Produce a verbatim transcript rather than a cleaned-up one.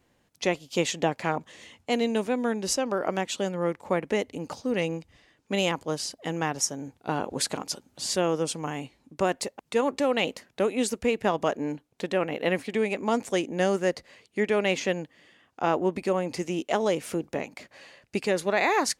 Jackie Kashian dot com. And in November and December, I'm actually on the road quite a bit, including Minneapolis and Madison, uh, Wisconsin. So those are my... But don't donate. Don't use the PayPal button to donate. And if you're doing it monthly, know that your donation uh, will be going to the L A Food Bank. Because what I ask